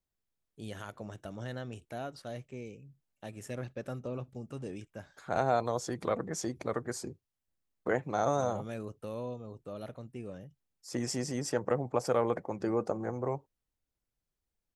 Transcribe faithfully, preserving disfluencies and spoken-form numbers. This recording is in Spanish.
Y ajá, como estamos en amistad, sabes que aquí se respetan todos los puntos de vista. Ah, no, sí, claro que sí, claro que sí. Pues Bueno, nada, me gustó, me gustó hablar contigo, ¿eh? sí, sí, sí, siempre es un placer hablar contigo también, bro.